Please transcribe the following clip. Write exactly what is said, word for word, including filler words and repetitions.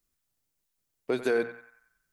Pues debe,